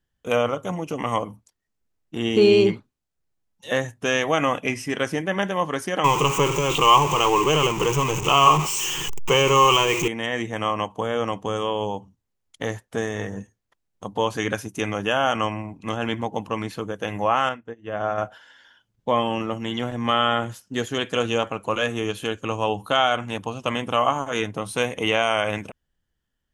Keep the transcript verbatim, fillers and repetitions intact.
La verdad que es mucho mejor. Sí. Y este, bueno, y si recientemente me ofrecieron otra oferta de trabajo para volver a la empresa donde estaba, pero la decliné, dije, no, no puedo, no puedo, este, no puedo seguir asistiendo allá, no, no es el mismo compromiso que tengo antes, ya con los niños es más, yo soy el que los lleva para el colegio, yo soy el que los va a buscar, mi esposa también trabaja y entonces ella entra